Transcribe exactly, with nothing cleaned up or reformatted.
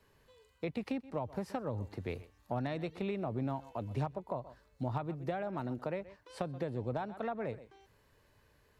एटिकी professor रहुथिबे अनाई देखिली नवीन अध्यापक महाविद्यालय मानकरे सद्य योगदान कला बेले